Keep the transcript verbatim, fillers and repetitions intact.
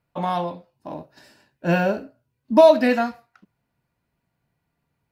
malo. Hvala. E, Bog deda.